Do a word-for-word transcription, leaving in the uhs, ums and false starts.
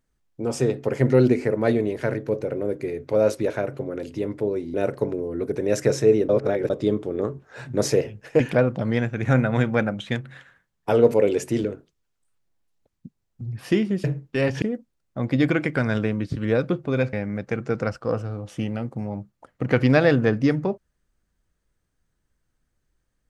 No sé, por ejemplo, el de Hermione en Harry Potter, ¿no? De que puedas viajar como en el tiempo y dar como lo que tenías que hacer y en todo a tiempo, ¿no? No sé, Sí, claro, también sería una muy buena opción. algo por el estilo. Sí, sí, sí, eh, sí. Aunque yo creo que con el de invisibilidad, pues podrías eh, meterte otras cosas o así, ¿no? Como, porque al final el del tiempo